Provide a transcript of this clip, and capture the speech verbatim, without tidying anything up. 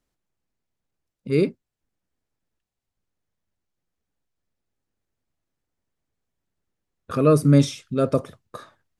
ايه؟ خلاص ماشي، لا تقلق.